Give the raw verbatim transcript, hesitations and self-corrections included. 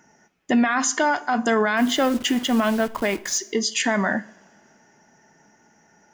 The mascot of the Rancho Cucamonga Quakes is Tremor.